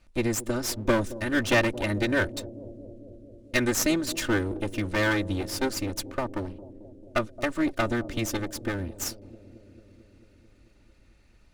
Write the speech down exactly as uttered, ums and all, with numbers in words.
It is thus both energetic and inert. And the same is true, if you vary the associates properly, of every other piece of experience.